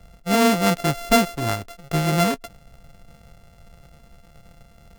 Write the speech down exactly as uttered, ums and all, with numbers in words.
You all want your faith right, do you not?